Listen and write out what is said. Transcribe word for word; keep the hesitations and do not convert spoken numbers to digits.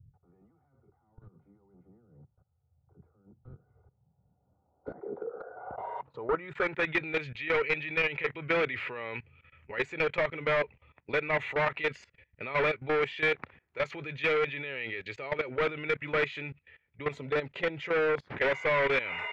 then you have the power of geoengineering to turn Earth back into Earth. So where do you think they're getting this geoengineering capability from? Why are you sitting there talking about letting off rockets and all that bullshit? That's what the geoengineering is. Just all that weather manipulation, doing some damn chemtrails. Okay, that's all them.